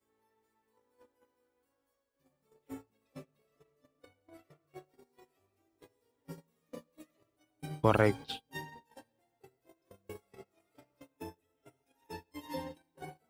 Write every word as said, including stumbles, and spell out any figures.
Correcto.